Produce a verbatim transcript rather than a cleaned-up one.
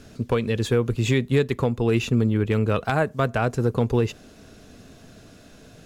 point there as well, because you you had the compilation when you were younger. I had, my dad had a compilation